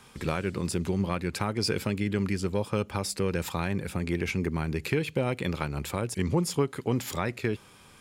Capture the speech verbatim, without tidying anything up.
Begleitet uns im Domradio Tagesevangelium diese Woche Pastor der Freien Evangelischen Gemeinde Kirchberg in Rheinland-Pfalz, im Hunsrück und Freikirch.